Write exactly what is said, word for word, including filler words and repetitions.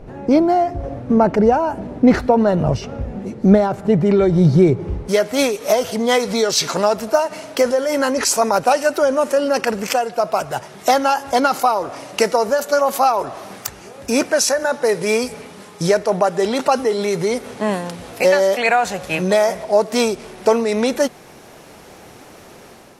είναι μακριά νυχτωμένος με αυτή τη λογική. Γιατί έχει μια ιδιοσυχνότητα και δεν λέει να ανοίξει τα ματάκια του, ενώ θέλει να κριτικάρει τα πάντα. Ένα, ένα φάουλ. Και το δεύτερο φάουλ. Είπε σε ένα παιδί για τον Παντελή Παντελίδη. Mm. Ήταν ε, σκληρός εκεί. Ναι, ότι τον μιμείται.